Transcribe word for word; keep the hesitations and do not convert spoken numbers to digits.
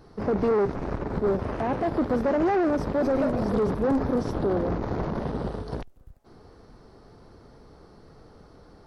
Ходили по хатах і поздоровляли господарів з Різдвом Христовим.